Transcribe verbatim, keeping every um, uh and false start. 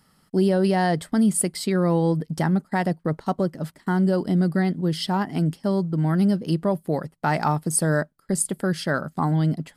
Leoya, a twenty-six-year-old Democratic Republic of Congo immigrant, was shot and killed the morning of April fourth by Officer Christopher Scher following a